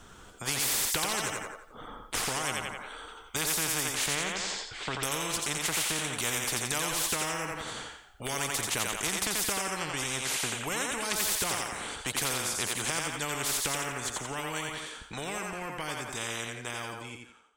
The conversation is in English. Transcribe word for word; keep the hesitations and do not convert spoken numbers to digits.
The Starter Primer. This is a chance for those interested in getting to know Stardom, wanting to jump into Stardom and being interested, where do I start? Because if you haven't noticed, Stardom is growing more and more by the day, and now the